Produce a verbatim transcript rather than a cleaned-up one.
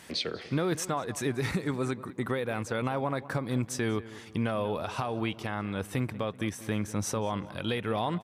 answer. No, it's not. It's it. It was a great answer, and I want to come into you know how we can think about these things and so on later on.